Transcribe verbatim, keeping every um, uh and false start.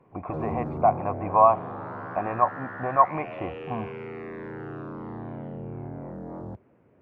because the head's stuck in a device and they're not they're not mixing. Mm.